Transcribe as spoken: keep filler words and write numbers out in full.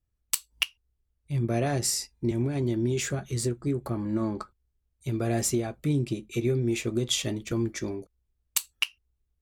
Embaraasi n'emwe aha nyamaishwa ezirikwiruka munonga. Embaraasi ya pinki eri omu maisho g'ekishushani ky'omucungwa.